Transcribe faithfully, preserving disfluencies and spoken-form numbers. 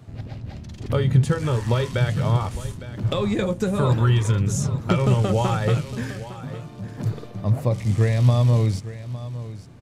Oh, you can turn the light back off. Oh yeah, what the hell? For reasons. I don't know why. I'm fucking grandmama's.